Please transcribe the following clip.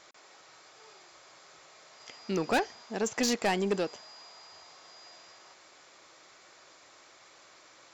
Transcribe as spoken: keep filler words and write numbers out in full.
Ну-ка, расскажи-ка анекдот.